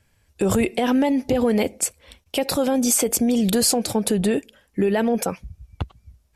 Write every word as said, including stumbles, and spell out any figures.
Rue Hermann Peronnet, quatre-vingt-dix-sept mille deux cent trente-deux Le Lamentin